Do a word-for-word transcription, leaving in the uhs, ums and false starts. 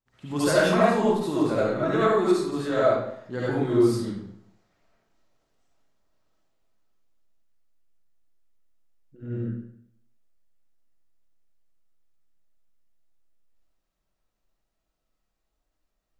que você acha mais gostoso, cara? Qual é a melhor coisa que você já, já comeu assim? Hum,